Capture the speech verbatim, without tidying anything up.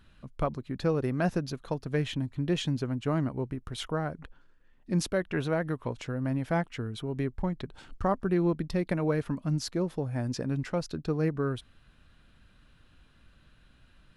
of public utility, methods of cultivation and conditions of enjoyment will be prescribed. Inspectors of agriculture and manufacturers will be appointed. Property will be taken away from unskillful hands and entrusted to laborers.